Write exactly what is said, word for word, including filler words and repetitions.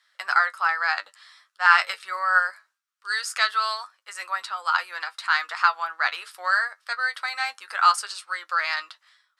in the article I read that if your brew schedule isn't going to allow you enough time to have one ready for February twenty-ninth, you could also just rebrand